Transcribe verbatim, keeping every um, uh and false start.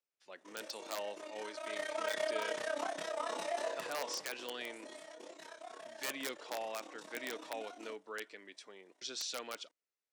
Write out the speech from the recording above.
like mental health, always being connected. Hell, scheduling video call after video call with no break in between. There's just so much